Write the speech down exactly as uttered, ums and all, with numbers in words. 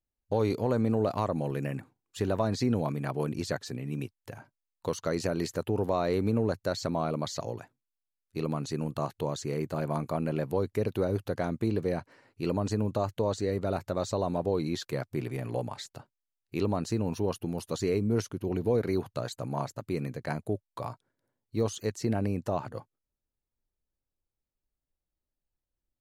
Oi, ole minulle armollinen, sillä vain sinua minä voin isäkseni nimittää, koska isällistä turvaa ei minulle tässä maailmassa ole. Ilman sinun tahtoasi ei taivaan kannelle voi kertyä yhtäkään pilveä, ilman sinun tahtoasi ei välähtävä salama voi iskeä pilvien lomasta. Ilman sinun suostumustasi ei myrskytuuli voi riuhtaista maasta pienintäkään kukkaa, jos et sinä niin tahdo.